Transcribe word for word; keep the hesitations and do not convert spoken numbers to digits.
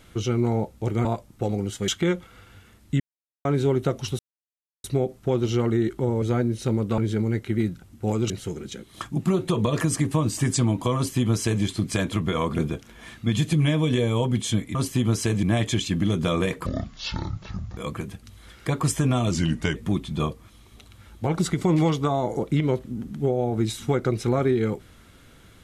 ženo organa pomognu svoje ške i organizovali tako što smo podržali o zajednicama da organizujemo neki vid podrške sugrađana. Upravo to, Balkanski fond sticajem okolnosti ima sedište u centru Beograda. Međutim, nevolja je obično ima sedi najčešće bila daleko od centra Beograda. Kako ste nalazili taj put do... Balkanski fond možda ima ovaj, svoje kancelarije